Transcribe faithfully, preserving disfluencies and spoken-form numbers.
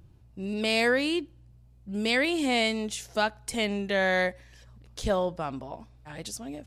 Marry, marry Hinge, fuck Tinder, kill Bumble. I just want to get